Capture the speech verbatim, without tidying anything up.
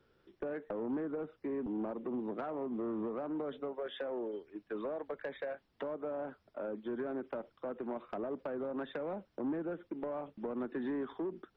که امید است که مردم زغم زغم داشته باشه و انتظار بکشه تا در جریان تحقیقات ما خلل پیدا نشود. امید است که با با نتیجه خوب